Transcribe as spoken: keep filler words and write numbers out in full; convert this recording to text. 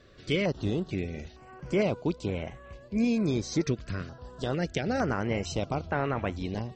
姐短短姐姑姐你你洗足他让那加拿大呢先把当那把一呢